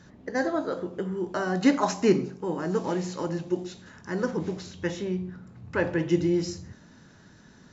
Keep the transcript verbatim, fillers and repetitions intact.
Another one, uh, who, who, uh, Jane Austen. Oh, I love all these all these books. I love her books, especially Pride and Prejudice.